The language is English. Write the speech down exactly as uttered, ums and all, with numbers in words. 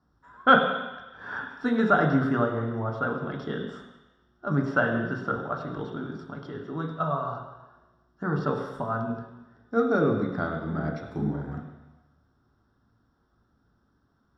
Thing is, I do feel like I can watch that with my kids. I'm excited to start watching those movies with my kids. I'm like, oh, they were so fun. Yeah, that'll be kind of a magical moment.